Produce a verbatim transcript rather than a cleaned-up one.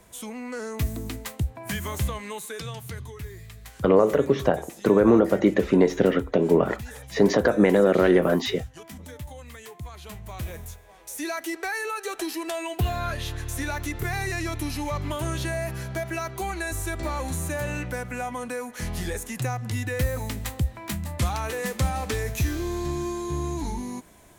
En l'altre costat trobem una petita finestra rectangular, sense cap mena de rellevància. Si la qui paye, yo toujours dans l'ombrage. Si la qui paye, yo toujours à manger. Peuple la connaissait pas où c'est, peuple la mandé où, qui laisse qui tape guidé où. Par les barbecues.